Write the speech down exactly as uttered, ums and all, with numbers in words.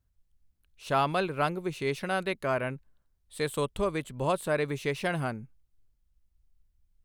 ਸ਼ਾਮਲ ਰੰਗ ਵਿਸ਼ੇਸ਼ਣਾਂ ਦੇ ਕਾਰਨ ਸੇਸੋਥੋ ਵਿੱਚ ਬਹੁਤ ਸਾਰੇ ਵਿਸ਼ੇਸ਼ਣ ਹਨ।